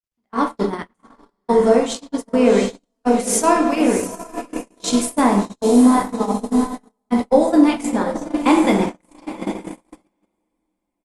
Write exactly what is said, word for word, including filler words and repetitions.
And after that, although she was weary, oh so weary, she sang all night long, and all the next night, and the next.